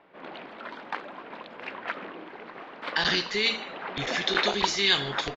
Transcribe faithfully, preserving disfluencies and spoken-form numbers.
Arrêté, il fut autorisé à entreprendre